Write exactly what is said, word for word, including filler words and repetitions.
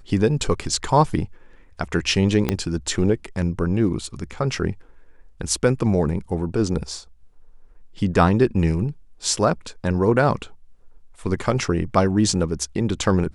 He then took his coffee, after changing into the tunic and burnous of the country, and spent the morning over business. He dined at noon, slept, and rode out. For the country, by reason of its indeterminate